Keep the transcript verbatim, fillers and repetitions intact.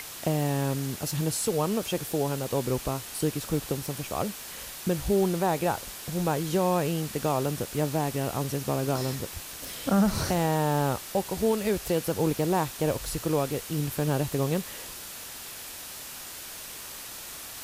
eh, alltså hennes son försöker få henne att åberopa psykisk sjukdom som försvar. Men hon vägrar. Hon bara, jag är inte galen typ. Jag vägrar anses vara galen typ. Uh. Eh, och hon utreds av olika läkare och psykologer inför den här rättegången.